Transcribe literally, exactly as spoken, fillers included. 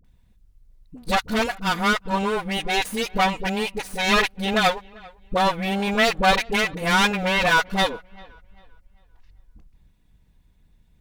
जखन अहाँ कोनो विदेशी कंपनीक शेयर कीनब तऽ विनिमय दर के ध्यान मे राखब।